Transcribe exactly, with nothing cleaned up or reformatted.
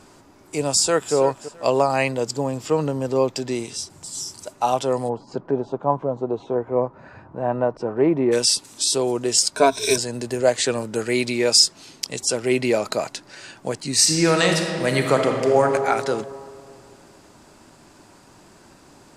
in a circle, a line that's going from the middle to the outermost, to the circumference of the circle, then that's a radius. So this cut is in the direction of the radius. It's a radial cut. What you see on it when you cut a board out of